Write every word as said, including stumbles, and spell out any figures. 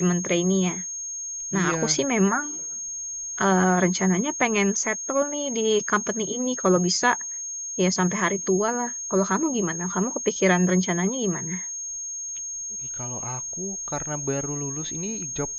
trainee ya. Nah, aku Iya. sih memang eh, rencananya pengen settle nih di company ini kalau bisa ya sampai hari tua lah. Kalau kamu gimana? Kamu kepikiran rencananya gimana? Ih, kalau aku karena baru lulus ini job